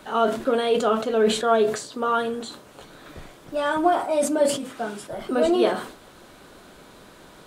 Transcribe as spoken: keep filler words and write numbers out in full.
Our grenades, artillery strikes, mines. Yeah, and what is mostly for guns though. Most, yeah.